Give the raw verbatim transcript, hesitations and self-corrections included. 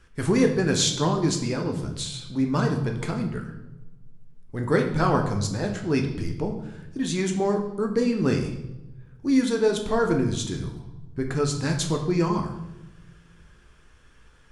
If we had been as strong as the elephants, we might have been kinder. When great power comes naturally to people, it is used more urbanely. We use it as parvenus do, because that's what we are.